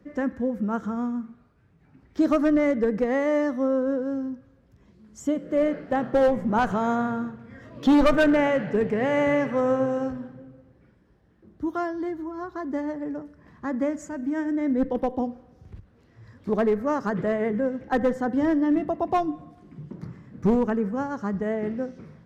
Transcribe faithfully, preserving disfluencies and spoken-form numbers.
un pauvre marin qui revenait de guerre. C'était un pauvre marin qui revenait de guerre pour aller voir Adèle, Adèle sa bien-aimée, pom pom pom. Pour aller voir Adèle, Adèle sa bien-aimée, pom pom pom. Pour aller voir Adèle,